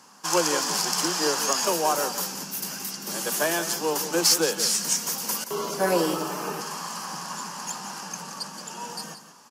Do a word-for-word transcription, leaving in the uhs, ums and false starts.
Williams, the junior from Stillwater, and the fans will miss this. Three.